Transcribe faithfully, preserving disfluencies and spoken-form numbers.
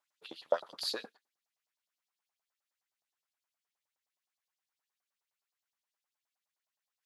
o que, que vai acontecer?